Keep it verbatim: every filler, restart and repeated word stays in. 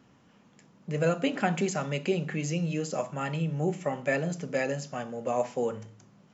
Developing countries are making increasing use of money moved from balance to balance by mobile phone